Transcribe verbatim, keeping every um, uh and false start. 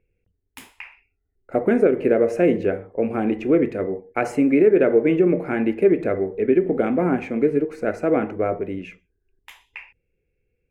Kakwenza Rukira Abasaija omuhandiki w'ebitabo asingwire ebirabo bingi omu kuhandiika ebitabo ebiri kugamba aha nshonga eziri kusaasa abantu ba buriijo.